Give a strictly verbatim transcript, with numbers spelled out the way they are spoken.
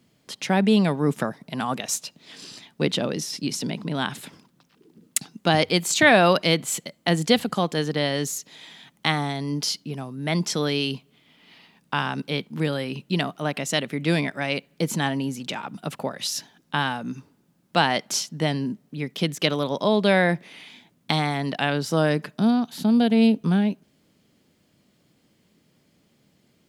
to try being a roofer in August, which always used to make me laugh. But it's true. It's as difficult as it is. And, you know, mentally, um, it really, you know, like I said, if you're doing it right, it's not an easy job, of course. Um, but then your kids get a little older, and I was like, oh, somebody might